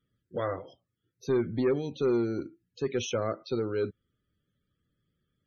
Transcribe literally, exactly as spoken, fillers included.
Wow. To be able to take a shot to the ribs